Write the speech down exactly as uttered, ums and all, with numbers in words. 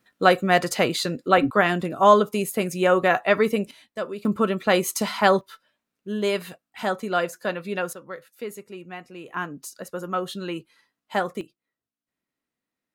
like meditation, like grounding, all of these things, yoga, everything that we can put in place to help live healthy lives, kind of, you know, so we're physically, mentally, and I suppose emotionally healthy.